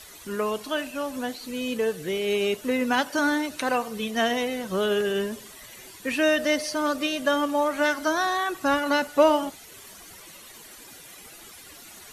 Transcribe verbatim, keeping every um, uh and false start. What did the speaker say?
L'autre jour, je me suis levé plus matin qu'à l'ordinaire. Je descendis dans mon jardin par la porte